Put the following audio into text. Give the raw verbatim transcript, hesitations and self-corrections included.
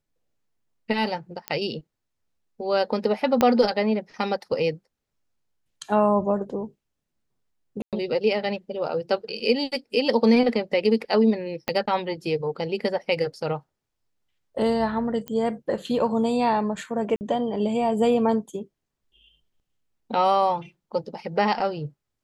فعلا ده حقيقي. وكنت بحب برضو اغاني لمحمد فؤاد. اه برضو. بيبقى ليه اغاني حلوه قوي. طب ايه اللي... ايه الاغنيه اللي كانت بتعجبك قوي من حاجات عمرو دياب؟ وكان ليه كذا حاجه بصراحه. آه عمرو دياب في أغنية مشهورة جدا اللي هي زي ما انتي. اه كنت بحبها قوي.